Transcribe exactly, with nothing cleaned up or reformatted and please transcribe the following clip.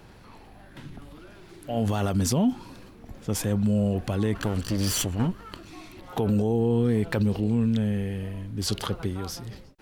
On va à la maison. Ça, c'est un mot au palais qu'on trouve souvent. Congo et Cameroun et les autres pays aussi.